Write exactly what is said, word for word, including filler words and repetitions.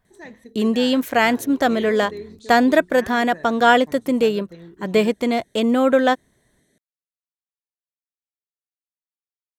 ഇന്ത്യയും ഫ്രാൻസും തമ്മിലുള്ള തന്ത്രപ്രധാന പങ്കാളിത്തത്തിന്റെയും അദ്ദേഹത്തിന് എന്നോടുള്ള